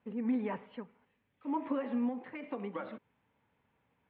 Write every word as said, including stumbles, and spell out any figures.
L'humiliation. Comment pourrais-je me montrer sans mes bijoux?